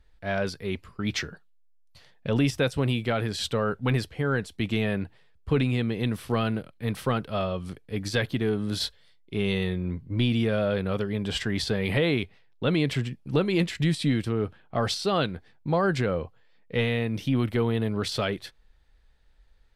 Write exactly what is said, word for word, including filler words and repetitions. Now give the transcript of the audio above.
as a preacher. At least that's when he got his start, when his parents began putting him in front in front of executives in media and other industries, saying, "Hey, let me introduce let me introduce you to our son, Marjo." And he would go in and recite